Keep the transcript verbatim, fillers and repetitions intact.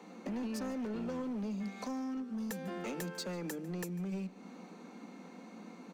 Anytime you're lonely, call me. Anytime you need me.